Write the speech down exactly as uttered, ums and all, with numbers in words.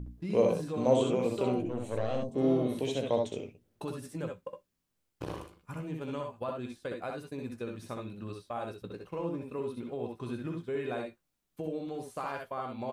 Bro, Pizza nós agora estamos no verão, tu foste naquela altura. Because it's in a... I don't even know what to expect. I just think it's gonna be something to do with spiders, but the clothing throws me off because it looks very like formal sci-fi.